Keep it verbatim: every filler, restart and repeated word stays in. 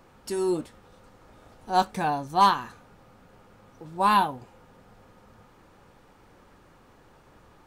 Dude. Look at that. Wow.